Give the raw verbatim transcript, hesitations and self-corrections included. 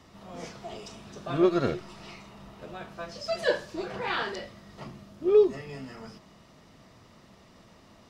Look at it. She puts a foot around it. Woo.